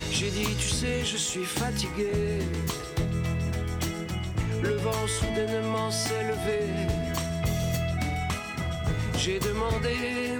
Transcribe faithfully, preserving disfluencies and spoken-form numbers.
J'ai dit, tu sais, je suis fatigué. Le vent soudainement s'est levé. J'ai demandé